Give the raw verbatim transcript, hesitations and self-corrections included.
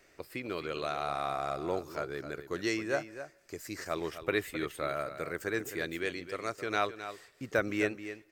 o fino de la lonja de Mercolleida, que fija los precios a, de referencia a nivel internacional, y también